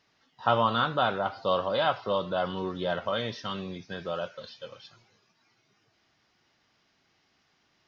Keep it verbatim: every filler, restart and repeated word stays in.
توانند بر رفتارهای افراد در مرورگرهایشان نیز نظارت داشته باشند.